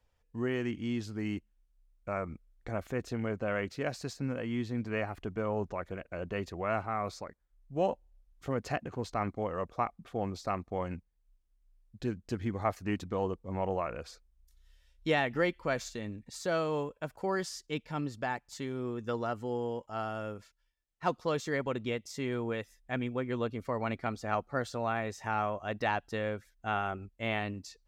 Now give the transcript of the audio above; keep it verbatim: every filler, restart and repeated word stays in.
really easily um, kind of fit in with their A T S system that they're using? Do they have to build like a, a data warehouse? Like what, from a technical standpoint or a platform standpoint, do, do people have to do to build a model like this? Yeah, great question. So of course it comes back to the level of how close you're able to get to with, I mean, what you're looking for when it comes to how personalized, how adaptive, um, and